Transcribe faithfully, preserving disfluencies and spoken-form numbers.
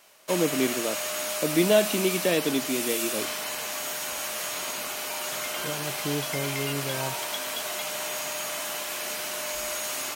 और मैं पनीर के साथ, और बिना चीनी की चाय तो नहीं पिए जाएगी भाई। ठीक है ये भी यार।